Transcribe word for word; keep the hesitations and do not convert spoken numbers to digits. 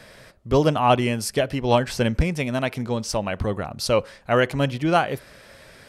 build an audience, get people interested in painting, and then I can go and sell my program. So I recommend you do that. If